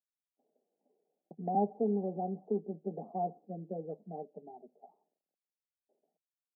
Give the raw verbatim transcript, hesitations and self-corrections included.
Martin was unsuited to the harsh winters of North America.